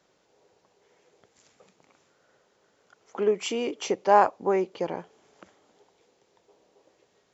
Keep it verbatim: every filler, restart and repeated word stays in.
включи чета бейкера